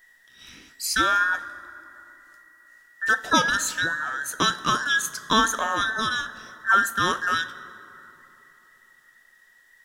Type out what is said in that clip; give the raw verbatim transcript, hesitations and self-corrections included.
So, the policy was, at least as I was not